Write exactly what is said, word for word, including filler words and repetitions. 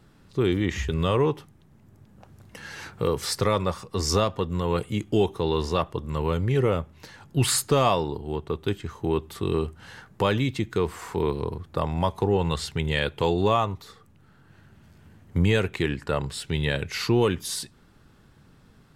той вещи народ в странах западного и около западного мира устал вот от этих вот политиков, там Макрона сменяет Олланд, Меркель там сменяет Шольц.